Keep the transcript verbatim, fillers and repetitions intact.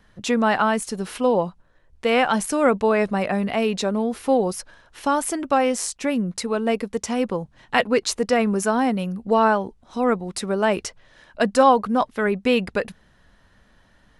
drew my eyes to the floor. There I saw a boy of my own age on all fours, fastened by a string to a leg of the table, at which the dame was ironing, while, horrible to relate, a dog not very big but